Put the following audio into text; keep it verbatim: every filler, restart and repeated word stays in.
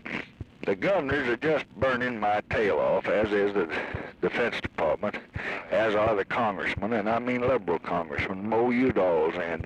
The governors are just burning my tail off, as is the Defense Department, as are the congressmen, and I mean liberal congressmen, Mo Udall's and